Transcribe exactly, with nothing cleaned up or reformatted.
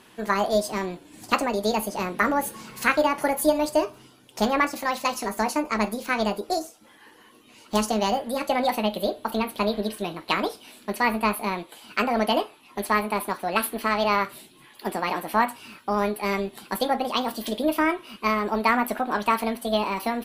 weil ich, ähm, ich hatte mal die Idee, dass ich ähm, Bambus-Fahrräder produzieren möchte. Kennen ja manche von euch vielleicht schon aus Deutschland, aber die Fahrräder, die ich herstellen werde, die habt ihr noch nie auf der Welt gesehen. Auf dem ganzen Planeten gibt es die noch gar nicht. Und zwar sind das ähm, andere Modelle. Und zwar sind das noch so Lastenfahrräder und so weiter und so fort. Und ähm, aus dem Grund bin ich eigentlich auf die Philippinen gefahren, ähm, um da mal zu gucken, ob ich da vernünftige äh, Firmen